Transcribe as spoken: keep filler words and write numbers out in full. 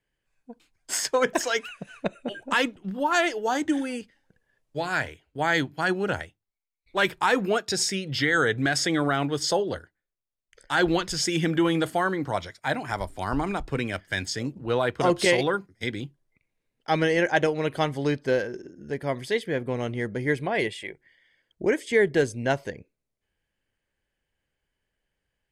So it's like, I why why do we why why why would I? Like, I want to see Jared messing around with solar. I want to see him doing the farming projects. I don't have a farm. I'm not putting up fencing. Will I put okay. up solar? Maybe. I'm gonna. I don't want to convolute the the conversation we have going on here, but here's my issue. What if Jared does nothing?